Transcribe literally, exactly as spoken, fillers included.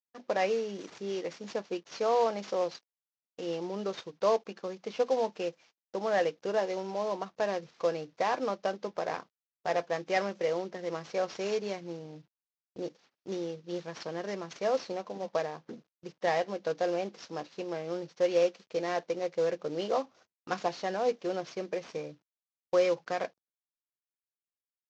Por ahí, sí, la ciencia ficción, esos eh, mundos utópicos, ¿viste? Yo como que tomo la lectura de un modo más para desconectar, no tanto para, para plantearme preguntas demasiado serias ni, ni, ni, ni razonar demasiado, sino como para distraerme totalmente, sumergirme en una historia X que nada tenga que ver conmigo, más allá, ¿no? De que uno siempre se puede buscar